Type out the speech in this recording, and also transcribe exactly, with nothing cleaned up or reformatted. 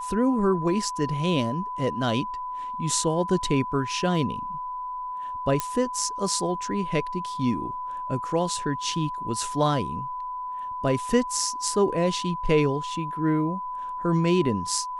Through her wasted hand, at night, you saw the taper shining. By fits a sultry hectic hue across her cheek was flying. By fits so ashy pale she grew, her maidens